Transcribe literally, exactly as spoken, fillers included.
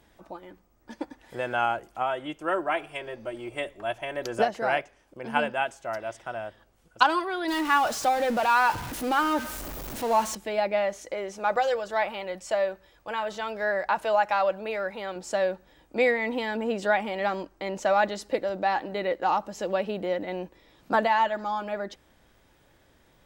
Plan. Then uh, uh, you throw right-handed, but you hit left-handed. Is That's that correct? Right. I mean, mm-hmm. how did that start? That's kind of. I don't really know how it started, but I, my philosophy, I guess, is my brother was right-handed. So when I was younger, I feel like I would mirror him. So mirroring him, he's right-handed, I'm, and so I just picked up the bat and did it the opposite way he did. And my dad or mom never.